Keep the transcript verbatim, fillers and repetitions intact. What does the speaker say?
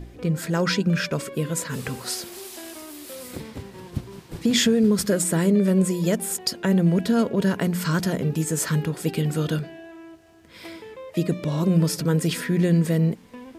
den flauschigen Stoff ihres Handtuchs. Wie schön musste es sein, wenn sie jetzt eine Mutter oder ein Vater in dieses Handtuch wickeln würde. Wie geborgen musste man sich fühlen, wenn